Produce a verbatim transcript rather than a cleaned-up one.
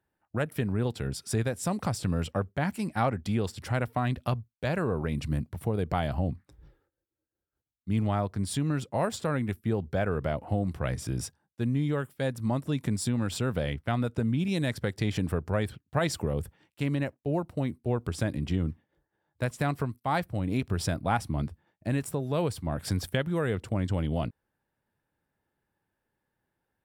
Redfin Realtors say that some customers are backing out of deals to try to find a better arrangement before they buy a home. Meanwhile, consumers are starting to feel better about home prices. The New York Fed's monthly consumer survey found that the median expectation for price, price growth came in at four point four percent in June. That's down from five point eight percent last month, and it's the lowest mark since February of twenty twenty-one.